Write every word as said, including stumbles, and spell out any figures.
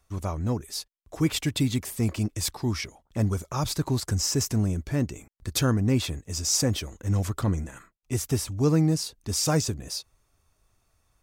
without notice. Quick strategic thinking is crucial, and with obstacles consistently impending, determination is essential in overcoming them. It's this willingness, decisiveness,